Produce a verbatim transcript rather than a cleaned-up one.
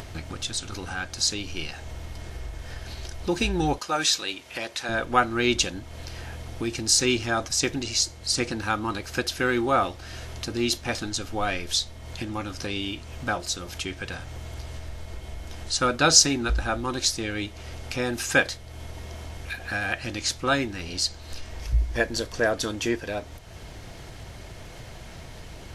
which is a little hard to see here. Looking more closely at uh, one region, we can see how the seventy-second harmonic fits very well to these patterns of waves in one of the belts of Jupiter. So it does seem that the harmonics theory can fit uh, and explain these patterns of clouds on Jupiter